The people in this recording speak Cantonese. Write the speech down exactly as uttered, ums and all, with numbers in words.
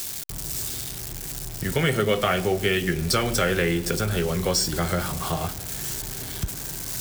如果未去過大埔嘅元洲仔，你就真係要揾個時間去行下。